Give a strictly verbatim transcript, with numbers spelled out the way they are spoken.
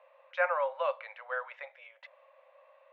general look into where we think the U T